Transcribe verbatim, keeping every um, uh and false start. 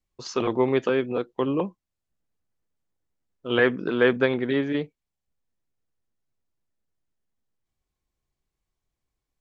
بص الهجومي طيب ده كله. اللعيب اللعيب ده انجليزي.